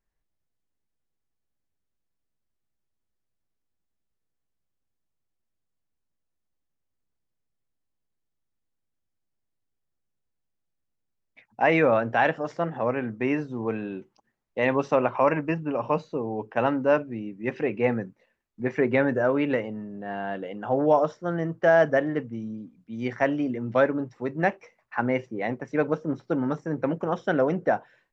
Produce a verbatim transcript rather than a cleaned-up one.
ايوه، انت عارف اصلا حوار البيز وال يعني بص اقول لك حوار البيز بالاخص، والكلام ده بي... بيفرق جامد. بيفرق جامد قوي، لان لان هو اصلا انت ده اللي بي... بيخلي الانفايرمنت في ودنك حماسي. يعني انت سيبك بس من صوت الممثل، انت ممكن اصلا لو انت